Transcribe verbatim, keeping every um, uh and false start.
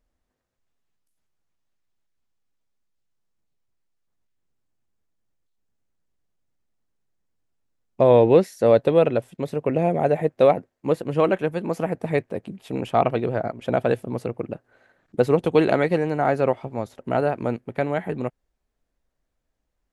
اه بص، هو اعتبر لفيت مصر كلها ما عدا حته واحده. بص مش هقول لك لفيت مصر حته حته، اكيد مش مش هعرف اجيبها، مش هنعرف الف مصر كلها. بس رحت كل الاماكن اللي انا عايز اروحها في مصر ما عدا من- مكان واحد.